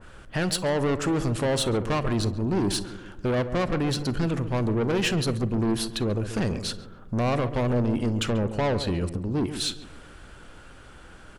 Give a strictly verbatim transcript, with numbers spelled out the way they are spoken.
Hence, although truth and falsehood are properties of beliefs, they are properties dependent upon the relations of the beliefs to other things, not upon any internal quality of the beliefs.